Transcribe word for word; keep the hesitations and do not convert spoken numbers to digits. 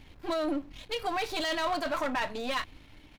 มึงนี่กูไม่คิดเลยนะว่ามึงจะเป็นคนแบบนี้อ่ะ